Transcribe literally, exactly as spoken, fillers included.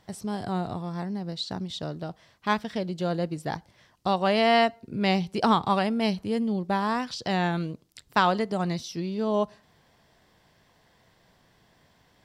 اسم آقا رو نوشتم انشالله، حرف خیلی جالبی زد. آقای مهدی آها آقای مهدی نوربخش فعال دانشجویی و